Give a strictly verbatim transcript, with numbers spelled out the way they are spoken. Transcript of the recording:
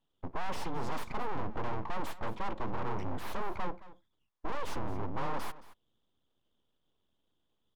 Пассия за скромным перемком с потертой дорожной сумкой, ночью въебалась.